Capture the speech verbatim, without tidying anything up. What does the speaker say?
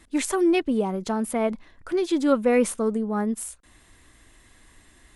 You're so nippy at it, John said. Couldn't you do it very slowly once?